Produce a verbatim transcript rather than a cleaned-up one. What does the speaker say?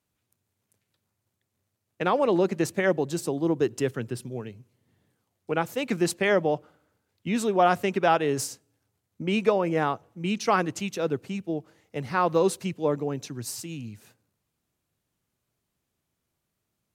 And I want to look at this parable just a little bit different this morning. When I think of this parable, usually what I think about is me going out, me trying to teach other people, and how those people are going to receive.